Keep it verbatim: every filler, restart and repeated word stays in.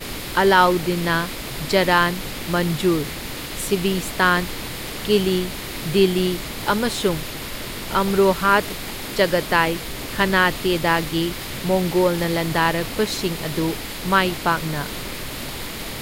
ꯑꯂꯥꯎꯗꯤꯟꯅ ꯖꯔꯥꯟ ꯃꯟꯖꯨꯔ, ꯁꯤꯚꯤꯁ꯭ꯇꯥꯟ, ꯀꯤꯂꯤ, ꯗꯤꯜꯂꯤ ꯑꯃꯁꯨꯡ ꯑꯝꯔꯣꯍꯥꯗ ꯆꯒꯇꯥꯏ ꯈꯥꯅꯥꯇꯦꯗꯒꯤ ꯃꯣꯡꯒꯣꯜꯅ ꯂꯥꯟꯗꯥꯔꯛꯄꯁꯤꯡ ꯑꯗꯨ ꯃꯥꯏ ꯄꯥꯛꯅ